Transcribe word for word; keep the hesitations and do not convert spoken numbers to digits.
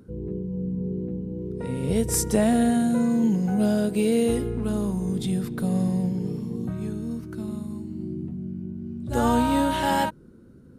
It's down the rugged road you've gone, you've gone. Though you had